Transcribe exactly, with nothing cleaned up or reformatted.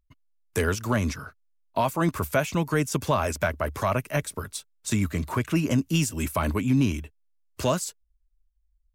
There's Grainger, offering professional-grade supplies backed by product experts so you can quickly and easily find what you need. Plus,